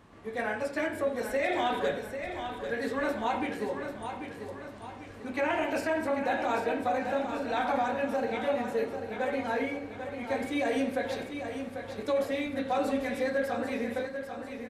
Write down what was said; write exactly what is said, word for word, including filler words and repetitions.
You can understand from the same organ, that is known as morbid zone. You cannot understand from that organ. For example, a lot of organs are hidden inside. Regarding eye, you can see eye infection. Without seeing the pulse, you can say that somebody is infected.